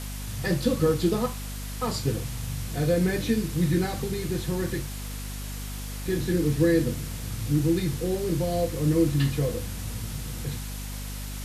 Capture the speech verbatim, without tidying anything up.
and took her to the hospital. As I mentioned, we do not believe this horrific incident was random. We believe all involved are known to each other.